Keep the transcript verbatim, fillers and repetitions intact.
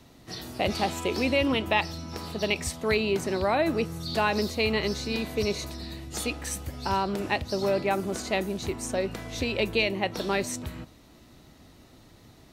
Fantastic. We then went back for the next three years in a row with Diamantina, and she finished sixth um, at the World Young Horse Championships. So she again had the most